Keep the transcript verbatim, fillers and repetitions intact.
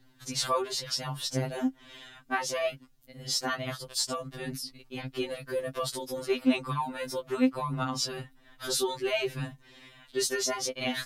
Die scholen zichzelf stellen. Maar zij staan echt op het standpunt, ja, kinderen kunnen pas tot ontwikkeling komen en tot bloei komen als ze gezond leven. Dus daar zijn ze echt